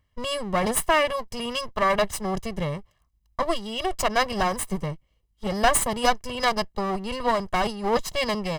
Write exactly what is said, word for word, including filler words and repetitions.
ನೀವ್ ಬಳಸ್ತಾ ಇರೋ ಕ್ಲೀನಿಂಗ್ ಪ್ರಾಡಕ್ಟ್ಸ್ ನೋಡ್ತಿದ್ರೆ ಅವು ಏನೂ ಚೆನ್ನಾಗಿಲ್ಲ ಅನ್ಸ್ತಿದೆ. ಎಲ್ಲ ಸರಿಯಾಗಿ ಕ್ಲೀನ್ ಆಗತ್ತೋ ಇಲ್ವೋ ಅಂತ ಯೋಚ್ನೆ ನಂಗೆ.